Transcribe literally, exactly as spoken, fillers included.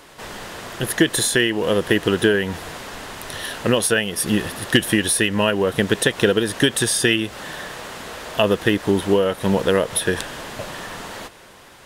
It's good to see what other people are doing. I'm not saying it's good for you to see my work in particular, but it's good to see other people's work and what they're up to.